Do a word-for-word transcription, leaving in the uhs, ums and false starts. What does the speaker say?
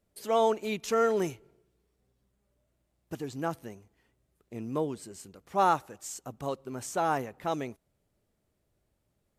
throne eternally. But there's nothing in Moses and the prophets about the Messiah coming.